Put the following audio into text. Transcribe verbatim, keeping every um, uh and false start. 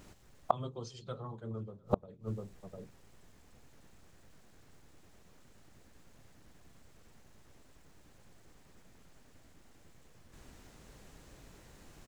हाँ मैं कोशिश कर रहा हूँ कि मैं बता भाई मैं बता भाई।